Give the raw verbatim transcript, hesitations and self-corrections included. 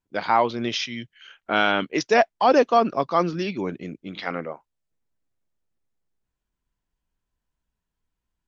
the housing issue. Um, is there are there gun are guns legal in, in, in Canada?